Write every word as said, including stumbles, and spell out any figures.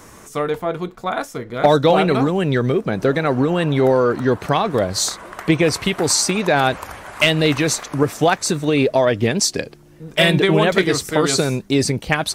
Certified Hood Classic, guys. Are going to ruin your movement. They're going to ruin your your progress because people see that and they just reflexively are against it. And, and whenever this person is encapsulated